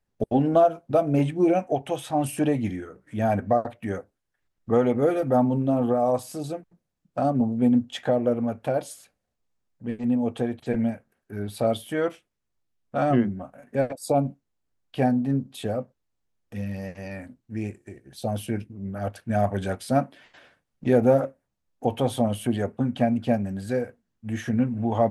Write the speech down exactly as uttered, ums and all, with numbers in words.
Onlar da mecburen otosansüre giriyor. Yani bak diyor, böyle böyle ben bundan rahatsızım. Tamam mı? Bu benim çıkarlarıma ters. Benim otoritemi e, sarsıyor. Tamam Evet. mı? Ya sen kendin şey yap. e, bir e, sansür artık ne yapacaksan, ya da otosansür yapın. Kendi kendinize düşünün. Bu